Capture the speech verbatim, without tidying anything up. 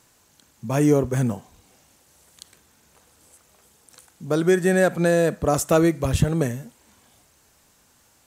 भाई और बहनों, बलबीर जी ने अपने प्रास्ताविक भाषण में